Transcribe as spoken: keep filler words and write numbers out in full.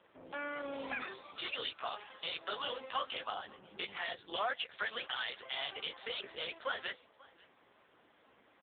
Jigglypuff, a balloon Pokemon. It has large, friendly eyes, and it sings a pleasant